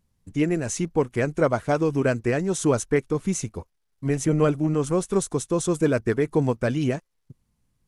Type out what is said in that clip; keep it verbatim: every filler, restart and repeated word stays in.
Tienen así porque han trabajado durante años su aspecto físico. Mencionó algunos rostros costosos de la T V como Thalía,